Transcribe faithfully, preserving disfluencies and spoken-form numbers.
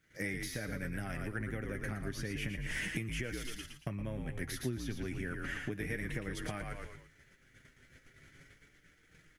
age seven and nine. We're going to go to that conversation in just a moment, exclusively here with the Hidden Killers Pod.